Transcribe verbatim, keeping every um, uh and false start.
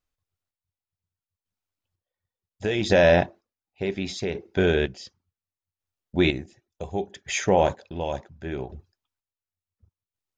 These are heavy-set birds with a hooked shrike-like bill.